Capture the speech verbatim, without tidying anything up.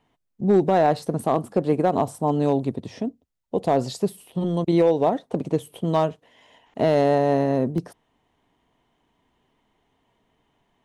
Bu bayağı işte mesela Anıtkabir'e giden Aslanlı yol gibi düşün. O tarz işte sütunlu bir yol var. Tabii ki de sütunlar eee, bir